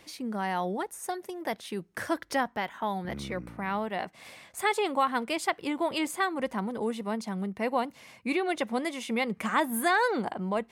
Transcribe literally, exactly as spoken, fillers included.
신가요? What's something that you cooked up at home that you're proud of? 사진과 함께 샵 일공일삼으로 담은 오십 원, 장문 백 원, 유료 문자 보내주시면 가장 멋